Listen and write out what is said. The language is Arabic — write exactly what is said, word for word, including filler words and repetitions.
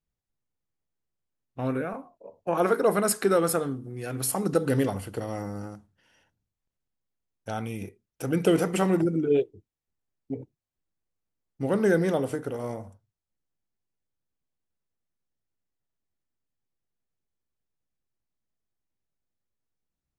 اه لا، وعلى فكره هو في ناس كده مثلا يعني، بس عمرو دياب جميل على فكره انا يعني. طب انت ما بتحبش عمرو دياب ليه؟ مغني جميل على فكره اه.